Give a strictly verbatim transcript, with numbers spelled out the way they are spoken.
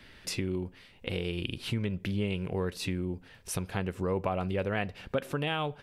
to a human being or to some kind of robot on the other end. But for now,